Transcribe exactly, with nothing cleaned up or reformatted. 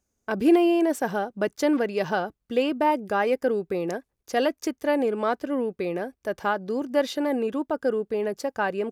अभिनयेन सह बच्चन् वर्यः प्लेब्याक् गायकरूपेण, चलच्चित्र निर्मातृरूपेण तथा दूरदर्शन निरूपकरूपेण च कार्यं कृतवान्।